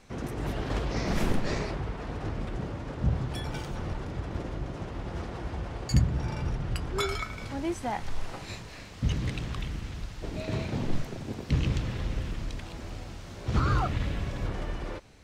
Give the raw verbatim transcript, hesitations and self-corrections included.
What is that?